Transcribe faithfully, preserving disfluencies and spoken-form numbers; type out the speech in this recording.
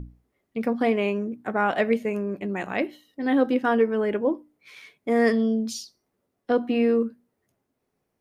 and complaining about everything in my life, and I hope you found it relatable, and hope you